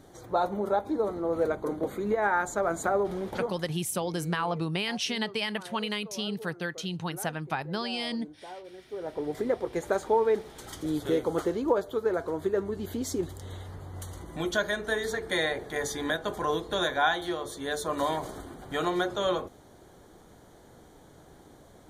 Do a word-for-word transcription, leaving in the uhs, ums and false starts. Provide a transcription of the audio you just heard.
Vas muy rápido, lo de la crombofilia has avanzado mucho. That he sold his Malibu mansion at the end of twenty nineteen for thirteen point seven five million dollars. Esto de la crombofilia porque estás joven y que, como te digo, esto de la crombofilia es muy difícil. Mucha gente dice que, que si meto producto de gallos y eso no. Yo no meto